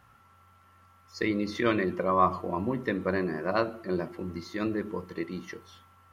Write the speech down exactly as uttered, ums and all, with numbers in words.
Se inició en el trabajo a muy temprana edad en la fundición de Potrerillos.